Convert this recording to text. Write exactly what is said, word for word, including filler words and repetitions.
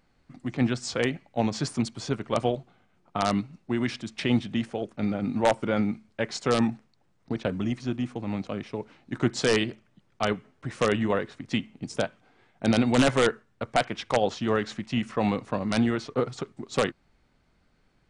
we can just say on a system-specific level, um, we wish to change the default, and then rather than xterm, which I believe is a default, I'm not entirely sure, you could say, I prefer U R X V T instead. And then whenever a package calls U R X V T from a, from a menu, uh, so, sorry,